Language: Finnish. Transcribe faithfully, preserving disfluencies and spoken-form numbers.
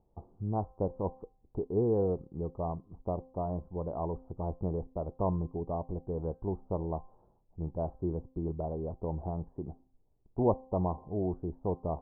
Masters of the Air, joka starttaa ensi vuoden alussa kahdeskymmenesneljäs päivä tammikuuta Apple T V Plusalla, niin tämä Steven Spielberg ja Tom Hanksin tuottama uusi sota